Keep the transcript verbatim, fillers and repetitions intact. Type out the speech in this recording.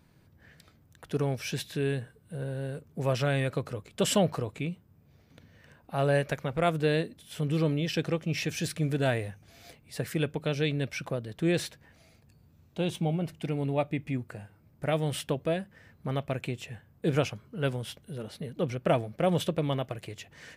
którą wszyscy e, uważają jako kroki. To są kroki, ale tak naprawdę są dużo mniejsze kroki niż się wszystkim wydaje. I za chwilę pokażę inne przykłady. Tu jest, to jest moment, w którym on łapie piłkę. Prawą stopę ma na parkiecie. Przepraszam, lewą, zaraz nie, dobrze, prawą. Prawą stopę ma na parkiecie.